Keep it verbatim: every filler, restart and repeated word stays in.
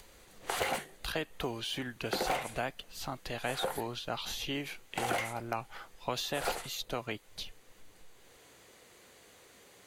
Très tôt, Jules de Sardac s'intéresse aux archives et à la recherche historique.